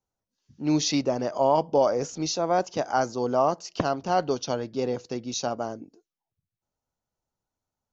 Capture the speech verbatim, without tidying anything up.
نوشیدن آب باعث میشود که عضلات کمتر دچار گرفتگی شوند.